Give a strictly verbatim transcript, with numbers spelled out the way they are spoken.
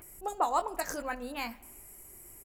มึงบอกว่ามึงจะคืนวันนี้ไง